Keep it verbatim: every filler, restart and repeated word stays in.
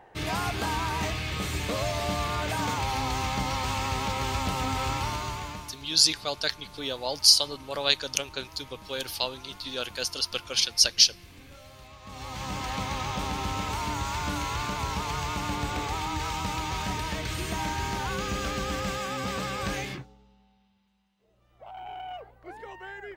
The music, while technically a waltz, sounded more like a drunken tuba player falling into the orchestra's percussion section.